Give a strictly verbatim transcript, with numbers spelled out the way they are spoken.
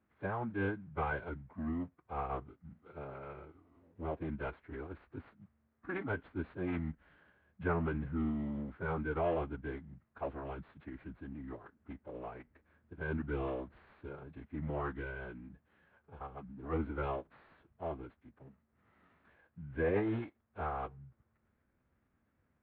founded by a group of uh, wealthy industrialists, this, pretty much the same gentleman who founded all of the big cultural institutions in New York, people like the Vanderbilts, uh, J P Morgan, um, the Roosevelts, all those people. They uh,